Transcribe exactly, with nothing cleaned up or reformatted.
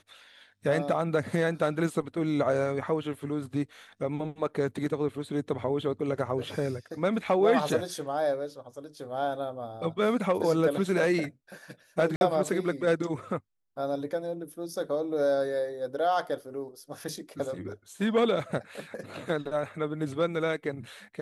يعني انت اه. عندك يعني انت عند لسه بتقول ع- يحوش الفلوس دي، لما امك تيجي تاخد الفلوس اللي انت محوشها وتقول لك احوشها لك، ما هي لا، ما متحوشه. حصلتش معايا يا باشا، ما حصلتش معايا، انا ما طب ما هي متحو... فيش ولا الكلام. الفلوس العيد، هات لا، كده ما فلوس اجيب لك بيها هدوم. فيش. انا اللي كان يقول لي فلوسك اقول له يا يا يا دراعك يا الفلوس، ما فيش الكلام سيب ده. سيب ولا لا، احنا بالنسبه لنا لا، كان